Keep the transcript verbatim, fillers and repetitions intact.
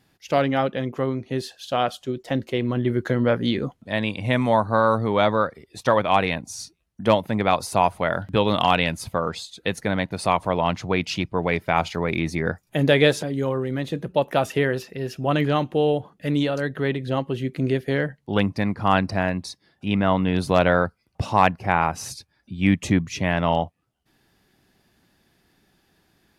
starting out and growing his SaaS to ten K monthly recurring revenue. Any him or her, whoever, start with audience. Don't think about software. Build an audience first. It's going to make the software launch way cheaper, way faster, way easier. And I guess uh, you already mentioned the podcast here is, is one example. Any other great examples you can give here? LinkedIn content, email newsletter, podcast, YouTube channel.